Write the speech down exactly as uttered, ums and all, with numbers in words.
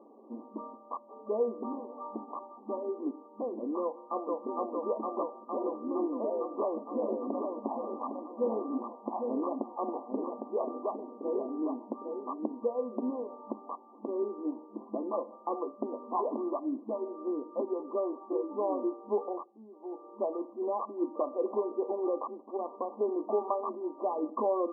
Save me, save me. I know I'm a, I'm a, I'm a, I'm a, I'm a, save me, save me. I know I'm a, yeah, right, save me, save me, save me. I know I'm a, yeah, save me. Hey, yo, go, save me. All this foot on evil, trying to see my people. Perché se uno ci può passare come indica il coro.